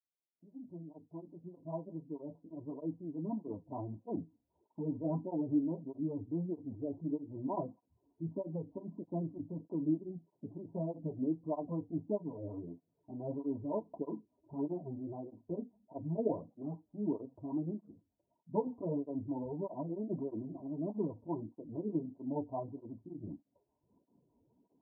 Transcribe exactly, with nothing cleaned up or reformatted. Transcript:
Stephen King has pointed to the positive direction of relations a number of times since. For example, when he met with U S business executives in March, he said that since the San Francisco meeting, the two sides have made progress in several areas, and as a result, quote, China and the United States have more, not fewer, common interests. Both presidents, moreover, are in agreement on a number of points that may lead to more positive achievements.